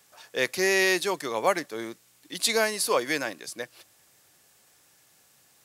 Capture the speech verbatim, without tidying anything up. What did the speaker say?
経営状況が悪いという一概にそうは言えないんですね。